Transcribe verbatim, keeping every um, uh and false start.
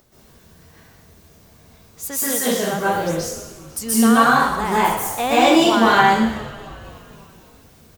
Sisters and brothers, do not let anyone